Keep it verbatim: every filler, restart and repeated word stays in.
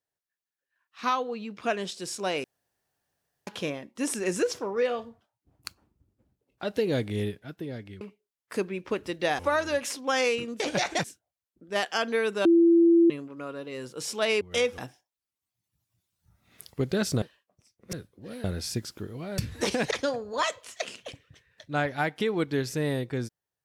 How will you punish the slave? I can't. This is, is this for real? I think I get it. I think I get it. Could be put to death. Further explains that under the, I don't even know what that is, a slave. If, but that's not, what? Not a sixth grade. What? What? Like, I get what they're saying, because